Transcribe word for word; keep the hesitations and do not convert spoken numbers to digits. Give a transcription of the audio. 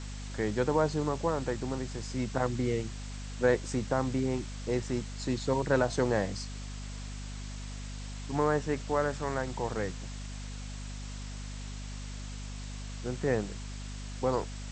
Que yo te voy a decir una cuanta y tú me dices si también, re- si también, eh, si, si son relación a eso. Tú me vas a decir cuáles son las incorrectas. ¿No entiendes? Bueno,